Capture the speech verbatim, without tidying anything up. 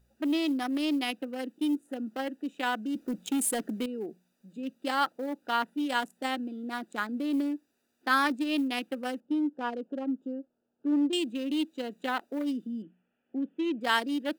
अपने नमें नेटवर्किंग संपर्क शा भी पुछी सकदे हो जे क्या ओह् काफी आस्तै मिलना चांह्दे न तां जे नेटवर्किंग कार्यक्रम च तुं'दी जेह्ड़ी चर्चा होई ही उसी जारी रक्खो।